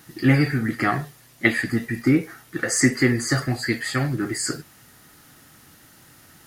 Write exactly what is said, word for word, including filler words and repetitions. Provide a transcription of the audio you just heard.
Les Républicains, elle fut députée de la septième circonscription de l'Essonne.